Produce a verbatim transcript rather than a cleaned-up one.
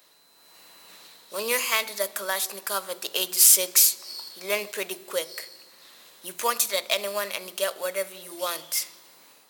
When you're handed a Kalashnikov at the age of six, you learn pretty quick. You point it at anyone and you get whatever you want.